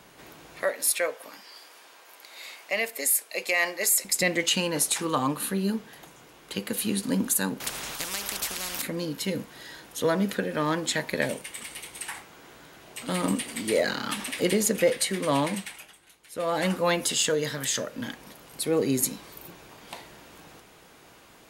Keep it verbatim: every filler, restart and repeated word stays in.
heart and stroke one. And if this, again, this extender chain is too long for you, take a few links out. It might be too long for me too. So let me put it on, check it out. Um, yeah, it is a bit too long. So I'm going to show you how to shorten it. It's real easy.